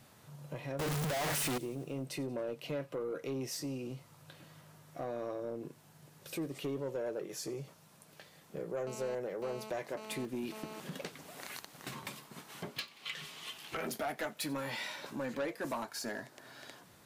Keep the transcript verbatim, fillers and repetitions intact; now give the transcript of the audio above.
I have it back feeding into my camper A C um, through the cable there that you see. It runs there and it runs back up to the runs back up to my my breaker box there.